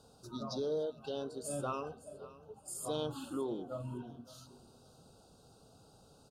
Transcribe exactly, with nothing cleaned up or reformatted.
Didier quinze cents Saint-Flour.